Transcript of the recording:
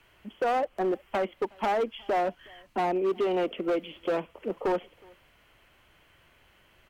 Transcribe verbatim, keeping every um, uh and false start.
website and the Facebook page, so um, you do need to register, of course.